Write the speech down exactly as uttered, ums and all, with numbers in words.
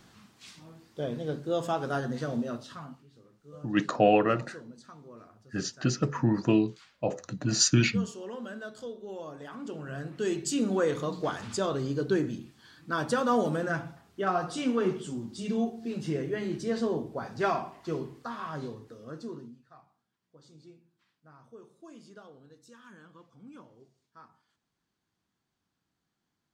对，那个歌发给大家，等一下我们要唱一首歌。Recorded his disapproval of the decision. 就所罗门呢，透过两种人对敬畏和管教的一个对比，那教导我们呢，要敬畏主基督，并且愿意接受管教，就大有得救的依靠或信心。那会汇集到我们的家人和朋友啊。